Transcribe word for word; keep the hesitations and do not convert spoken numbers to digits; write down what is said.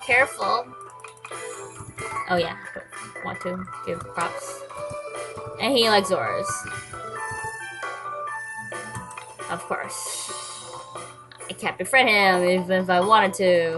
careful. Oh yeah, want to give props. And he likes Zoras. Of course. I can't befriend him even if I wanted to.